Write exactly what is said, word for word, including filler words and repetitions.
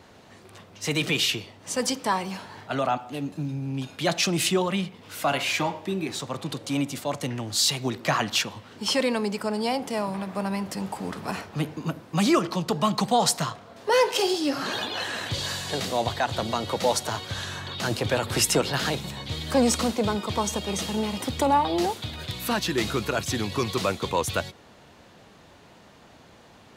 Sei dei pesci? Sagittario. Allora, eh, mi piacciono i fiori, fare shopping e soprattutto tieniti forte, non seguo il calcio. I fiori non mi dicono niente, ho un abbonamento in curva. Ma, ma, ma io ho il conto Banco Posta! Ma anche io! La nuova carta Banco Posta anche per acquisti online. Con gli sconti Banco Posta per risparmiare tutto l'anno. Facile incontrarsi in un conto Banco Posta.